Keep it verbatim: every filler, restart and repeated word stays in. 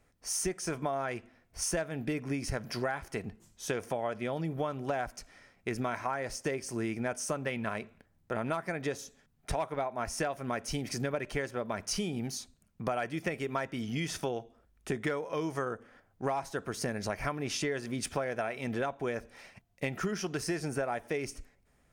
Six of my seven big leagues have drafted so far. The only one left is my highest stakes league, and that's Sunday night. But I'm not going to just talk about myself and my teams because nobody cares about my teams. But I do think it might be useful to go over roster percentage, like how many shares of each player that I ended up with, and crucial decisions that I faced